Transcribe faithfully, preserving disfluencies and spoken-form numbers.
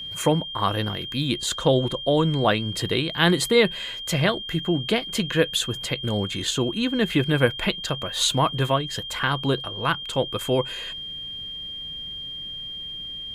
from R N I B. It's called Online Today, and it's there to help people get to grips with technology. So even if you've never picked up a smart device, a tablet, a laptop before,